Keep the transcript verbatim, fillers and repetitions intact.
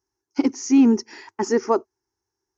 It seemed as if what